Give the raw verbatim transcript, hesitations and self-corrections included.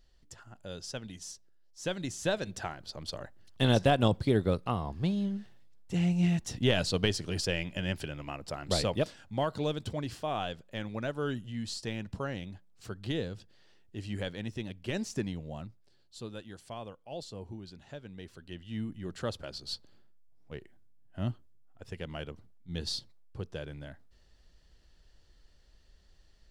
uh, seventy, seventy-seven times. I'm sorry. And at that note, Peter goes, oh, man. Dang it. Yeah, so basically saying an infinite amount of times. Right. So yep. Mark eleven twenty-five, and whenever you stand praying, forgive if you have anything against anyone, so that your Father also, who is in heaven, may forgive you your trespasses. Wait, huh? I think I might have misput that in there.